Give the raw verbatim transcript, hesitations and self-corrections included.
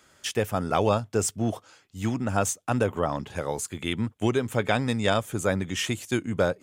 Stefan Lauer das Buch Judenhass Underground herausgegeben, wurde im vergangenen Jahr für seine Geschichte über